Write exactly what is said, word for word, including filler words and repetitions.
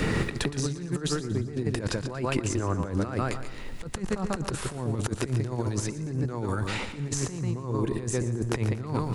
It was universally believed that like is known by like, but they thought that the form of the thing known is in the knower in the same mode as in the thing known.